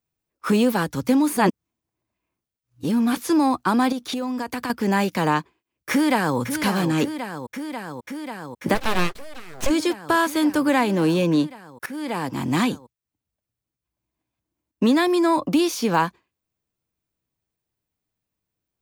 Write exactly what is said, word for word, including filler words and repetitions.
冬はとても寒い。夕夏もあまり気温が高くないからクーラーを使わない。だから きゅうじゅっパーセント ぐらいの家にクーラーがない。南の B 氏は